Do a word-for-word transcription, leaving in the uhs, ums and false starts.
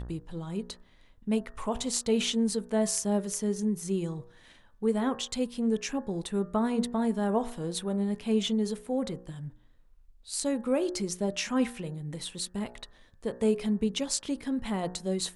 to be polite, make protestations of their services and zeal, without taking the trouble to abide by their offers when an occasion is afforded them. So great is their trifling in this respect, that they can be justly compared to those